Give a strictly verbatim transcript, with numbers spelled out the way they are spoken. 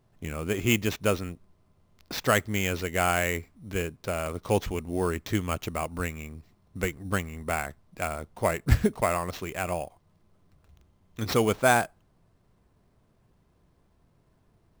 You know, that he just doesn't strike me as a guy that uh, the Colts would worry too much about bringing bringing back, uh, quite quite honestly, at all. And so with that,